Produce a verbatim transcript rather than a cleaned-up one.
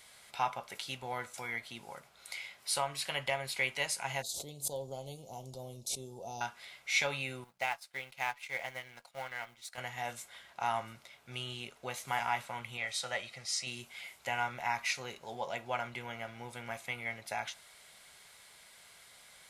pop up the keyboard for your keyboard. So I'm just going to demonstrate this. I have ScreenFlow running. I'm going to uh, show you that screen capture, and then in the corner I'm just going to have um, me with my iPhone here so that you can see that I'm actually, what, like what I'm doing. I'm moving my finger and it's actually